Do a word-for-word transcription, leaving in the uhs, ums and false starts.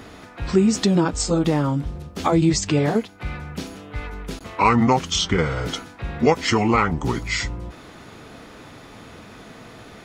Please do not slow down. Are you scared? I'm not scared. Watch your language.